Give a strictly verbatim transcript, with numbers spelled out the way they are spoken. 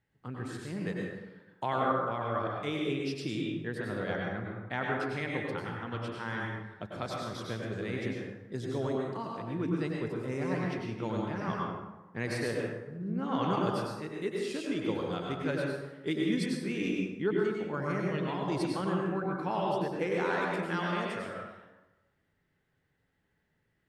understand it. Our, our uh, A H T, there's another acronym, average handle time, how much time a customer spends with an agent, is going up. And you would think with A I it should be going down. And I said, no, no, it's, it, it should be going up, because it used to be your people were handling all these unimportant calls that A I can now answer.